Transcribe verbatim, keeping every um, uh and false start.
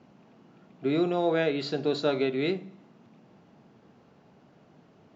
Do you know where is Sentosa Gateway?